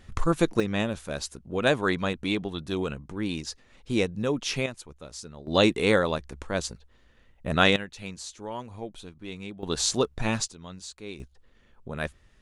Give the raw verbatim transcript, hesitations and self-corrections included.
perfectly manifest that whatever he might be able to do in a breeze, he had no chance with us in a light air like the present, and I entertained strong hopes of being able to slip past him unscathed when I